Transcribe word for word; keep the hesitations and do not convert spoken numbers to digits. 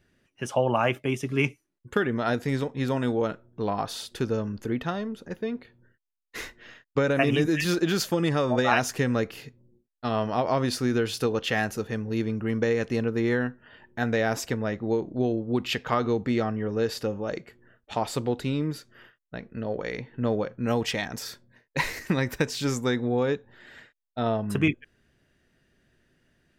his whole life, basically. Pretty much. I think he's he's only what lost to them three times, I think. But I mean, it, it's just it's just funny how they ask him like, um, obviously there's still a chance of him leaving Green Bay at the end of the year, and they ask him like, well, well would Chicago be on your list of like possible teams? Like, no way, no way, no chance. Like, that's just like what. Um, to be